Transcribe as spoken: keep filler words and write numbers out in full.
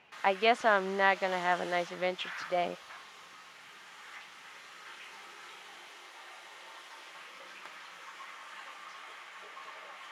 I guess I'm not gonna have a nice adventure today.